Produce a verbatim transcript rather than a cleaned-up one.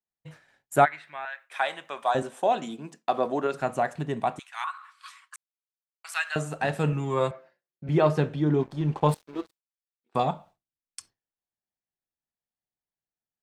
sage ich mal, keine Beweise vorliegend, aber wo du das gerade sagst mit dem Vatikan, kann es sein, dass es einfach nur wie aus der Biologie ein Kosten-Nutzen war.